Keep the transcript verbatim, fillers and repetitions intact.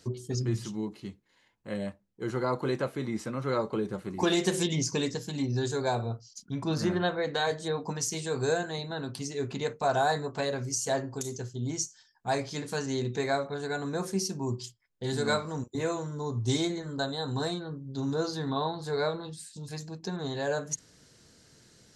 no Facebook. Facebook. É, eu jogava Colheita Feliz, você não jogava Colheita Feliz? Colheita Feliz, Colheita Feliz, eu jogava. Inclusive, na É. verdade, eu comecei jogando, aí, mano, eu quis, eu queria parar, e meu pai era viciado em Colheita Feliz. Aí o que ele fazia? Ele pegava pra jogar no meu Facebook. Ele jogava Nossa. no meu, no dele, no da minha mãe, no dos meus irmãos, jogava no, no Facebook também. Ele era